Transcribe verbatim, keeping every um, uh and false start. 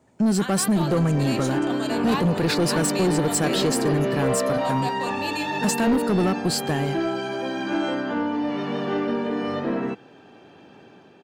Но запасных дома не было, поэтому пришлось воспользоваться общественным транспортом. Остановка была пустая.